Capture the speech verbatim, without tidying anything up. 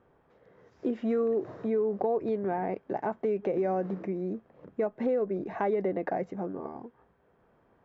if you you go in right like after you get your degree your pay will be higher than the guys if I'm not wrong